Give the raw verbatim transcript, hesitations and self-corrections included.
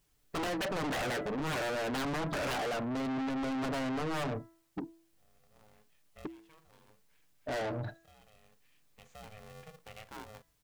Cho nên các môn đại là cũng là đang muốn trở lại làm main main main main đúng không? Ờ.